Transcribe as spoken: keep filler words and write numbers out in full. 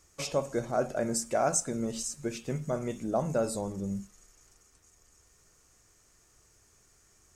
Sauerstoffgehalt eines Gasgemischs bestimmt man mit Lambda-Sonden.